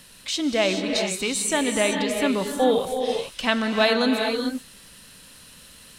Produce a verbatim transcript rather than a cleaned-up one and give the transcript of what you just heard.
Election Day, which is this Saturday, December fourth. Cameron Whalen